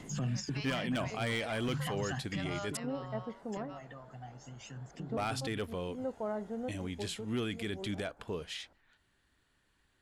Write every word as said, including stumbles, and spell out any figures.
Yeah, no, I, I look forward to the eighth. It's last day to vote, and we just really get to do that push.